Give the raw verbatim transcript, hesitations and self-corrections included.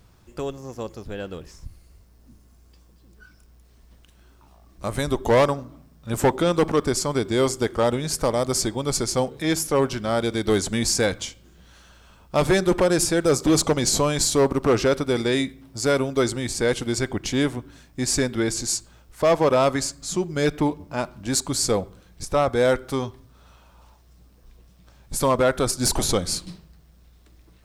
todos os outros vereadores. Havendo quórum, invocando a proteção de Deus, declaro instalada a segunda sessão extraordinária de dois mil e sete. Havendo o parecer das duas comissões sobre o projeto de lei zero um barra dois mil e sete do Executivo, e sendo esses favoráveis, submeto à discussão. Está aberto, estão abertas as discussões.